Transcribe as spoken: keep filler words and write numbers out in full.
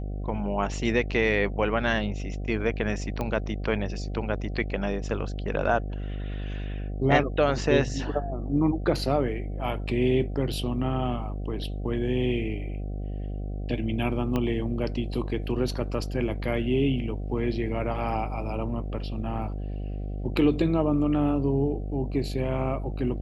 como así de que vuelvan a insistir de que necesito un gatito y necesito un gatito y que nadie se los quiera dar. Claro, porque Entonces, nunca- uno nunca sabe a qué persona pues puede terminar dándole un gatito que tú rescataste de la calle y lo puedes llegar a, a dar a una persona o que lo tenga abandonado o que sea o que lo